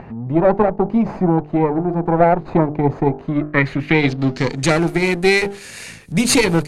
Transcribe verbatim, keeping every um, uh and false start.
Dirò tra pochissimo chi è venuto a trovarci, anche se chi è su Facebook già lo vede. Dicevo